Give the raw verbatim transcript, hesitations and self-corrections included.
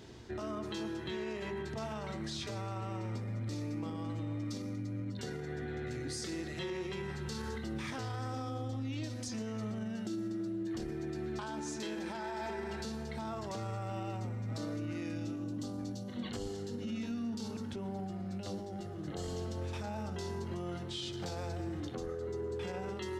of the big box shopping mall. You said, hey, how you doing? I said, hi, how are you? You don't know how much I have